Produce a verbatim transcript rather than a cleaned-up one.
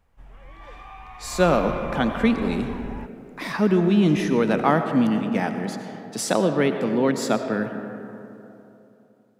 So, concretely, how do we ensure that our community gathers to celebrate the Lord's Supper